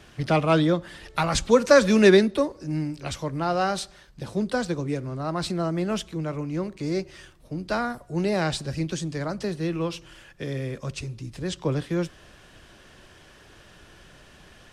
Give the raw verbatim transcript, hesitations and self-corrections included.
Capital Radio, a las puertas de un evento, las jornadas de juntas de gobierno, nada más y nada menos que una reunión que junta, une a setecientos integrantes de los eh, ochenta y tres colegios.